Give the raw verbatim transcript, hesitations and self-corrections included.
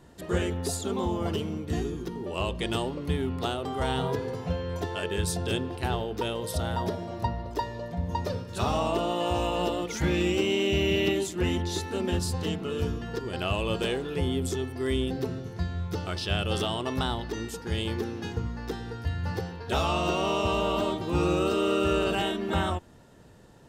Breaks the morning dew, walking on new plowed ground, a distant cowbell sound. Tall trees reach the misty blue, and all of their leaves of green are shadows on a mountain stream. Dogwood